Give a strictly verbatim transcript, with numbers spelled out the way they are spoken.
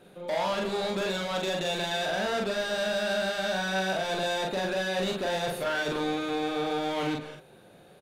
قالوا بل وجدنا آباءنا كذلك يفعلون